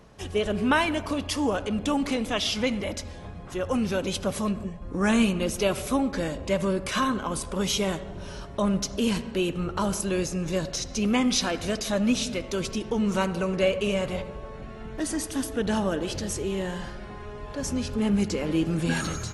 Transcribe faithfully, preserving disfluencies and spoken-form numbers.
während meine Kultur im Dunkeln verschwindet, für unwürdig befunden. Rain ist der Funke, der Vulkanausbrüche und Erdbeben auslösen wird. Die Menschheit wird vernichtet durch die Umwandlung der Erde. Es ist fast bedauerlich, dass ihr das nicht mehr miterleben werdet.